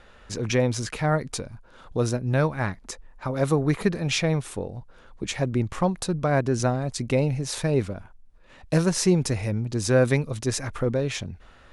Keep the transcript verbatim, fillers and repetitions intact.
of James's character was that no act, however wicked and shameful, which had been prompted by a desire to gain his favour, ever seemed to him deserving of disapprobation.